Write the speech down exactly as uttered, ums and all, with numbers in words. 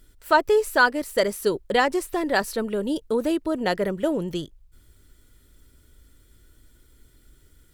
ఫతే సాగర్ సరస్సు రాజస్థాన్ రాష్ట్రంలోని ఉదయపూర్ నగరంలో ఉంది.